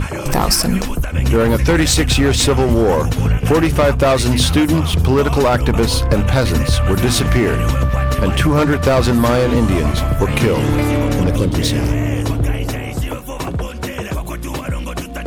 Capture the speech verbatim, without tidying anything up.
thousand. During a thirty-six year civil war, forty-five thousand students, political activists, and peasants were disappeared, and two hundred thousand Mayan Indians were killed in the Klinty Sea.